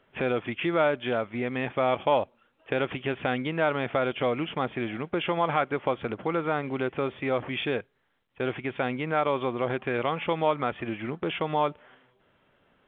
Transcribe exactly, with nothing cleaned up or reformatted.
ترافیکی و جوی محورها. ترافیک سنگین در محور چالوس مسیر جنوب به شمال حد فاصله پل زنگوله تا سیاه‌پیشه. ترافیک سنگین در آزادراه تهران شمال مسیر جنوب به شمال